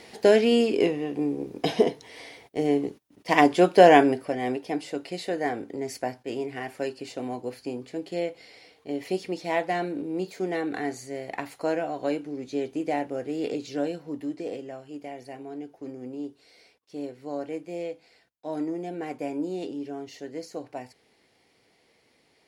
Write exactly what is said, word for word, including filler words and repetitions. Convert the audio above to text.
داری تعجب دارم میکنم، یکم شوکه شدم نسبت به این حرفایی که شما گفتین، چون که فکر میکردم میتونم از افکار آقای بروجردی درباره اجرای حدود الهی در زمان کنونی که وارد قانون مدنی ایران شده صحبت.